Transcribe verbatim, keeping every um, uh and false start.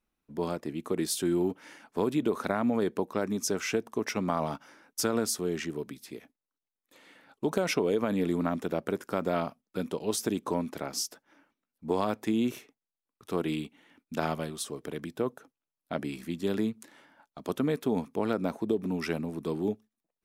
Bohatí vykoristujú, vhodí do chrámovej pokladnice všetko, čo mala, celé svoje živobytie. Lukášovo evanjelium nám teda predkladá tento ostrý kontrast bohatých, ktorí dávajú svoj prebytok, aby ich videli, a potom je tu pohľad na chudobnú ženu, vdovu,